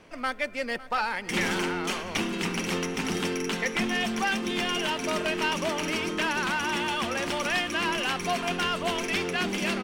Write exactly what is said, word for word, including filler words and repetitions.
Que tiene España, que tiene España la torre más bonita, ole morena, la torre más bonita, mi